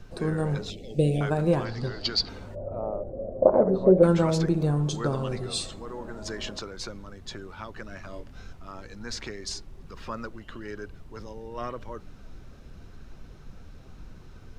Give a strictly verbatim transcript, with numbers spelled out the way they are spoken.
Torna bem avaliada, chegando a um bilhão de dólares.